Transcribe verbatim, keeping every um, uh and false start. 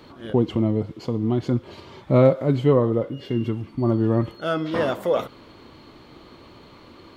yeah. points went over Sullivan Mason. Uh, how do you feel over that? It seems to have won every round. Um, yeah, I thought.